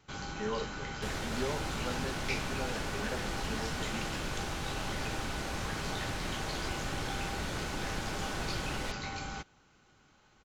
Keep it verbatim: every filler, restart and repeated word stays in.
peor, porque yo realmente es una de las primeras canciones que vi.